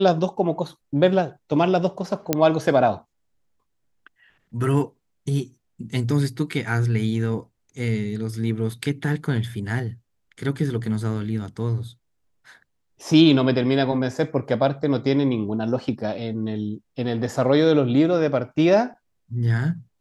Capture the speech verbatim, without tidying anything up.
las dos como cosas, verlas, tomar las dos cosas como algo separado. Bro, y entonces tú que has leído eh, los libros, ¿qué tal con el final? Creo que es lo que nos ha dolido a todos. Sí, no me termina de convencer porque aparte no tiene ninguna lógica en el, en el desarrollo de los libros de partida. ¿Ya?